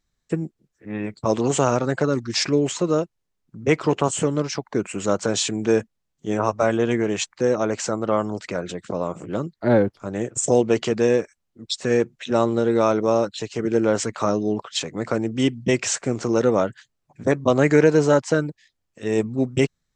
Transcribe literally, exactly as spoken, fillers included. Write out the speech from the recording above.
e, kadrosu her ne kadar güçlü olsa da bek rotasyonları çok kötü. Zaten şimdi yeni haberlere göre işte Alexander Arnold gelecek falan filan. Evet. Hani sol beke de işte planları galiba çekebilirlerse Kyle Walker çekmek. Hani bir bek sıkıntıları var. Ve bana göre de zaten e, bu bek